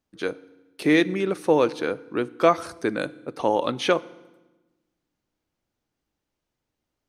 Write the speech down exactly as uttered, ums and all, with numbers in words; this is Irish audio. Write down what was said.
céad míle fáilte roimh gach duine atá anseo.